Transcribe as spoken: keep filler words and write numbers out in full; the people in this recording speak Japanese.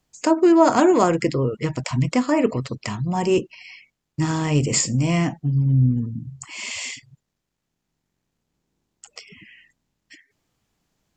スタブはあるはあるけど、やっぱ貯めて入ることってあんまりないですね。うん。